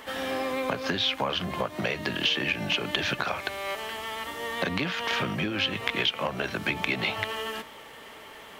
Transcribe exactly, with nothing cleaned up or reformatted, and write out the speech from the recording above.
But this wasn't what made the decision so difficult. The gift for music is only the beginning.